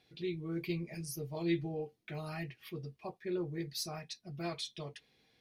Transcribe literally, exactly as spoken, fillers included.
currently working as the volleyball guide for the popular website about dot com.